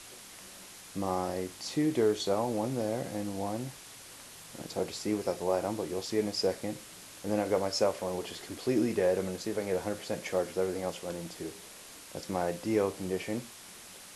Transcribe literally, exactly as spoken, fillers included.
my two Duracell, one there and one, it's hard to see without the light on, but you'll see it in a second. And then I've got my cell phone, which is completely dead. I'm going to see if I can get one hundred percent charge with everything else running too. That's my ideal condition.